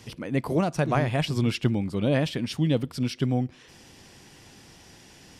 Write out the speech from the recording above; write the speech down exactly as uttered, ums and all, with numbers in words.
Ich meine, in der Corona-Zeit war ja, herrschte so eine Stimmung, so, ne? Herrschte in Schulen ja wirklich so eine Stimmung.